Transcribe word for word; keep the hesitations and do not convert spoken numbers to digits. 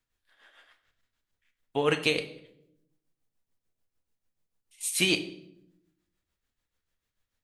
Porque sí,